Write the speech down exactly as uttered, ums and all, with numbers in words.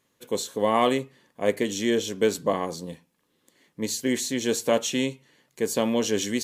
všetko schváli, aj keď žiješ bez bázne. Myslíš si, že stačí, keď sa môžeš vysmiať